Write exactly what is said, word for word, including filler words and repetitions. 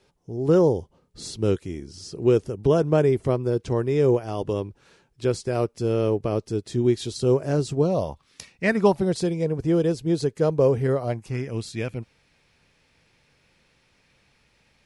Lil Smokies with Blood Money from the Tornillo album, just out uh, about uh, two weeks or so as well. Andy Goldfinger sitting in with you. It is Music Gumbo here on K O C F. And